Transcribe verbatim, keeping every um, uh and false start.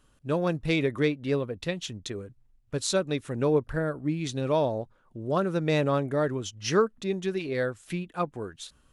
No one paid a great deal of attention to it, but suddenly, for no apparent reason at all, one of the men on guard was jerked into the air feet upwards.